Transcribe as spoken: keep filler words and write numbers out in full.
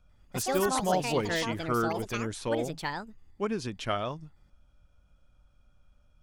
A still small voice she heard within her soul. What is it, child? What is it, child?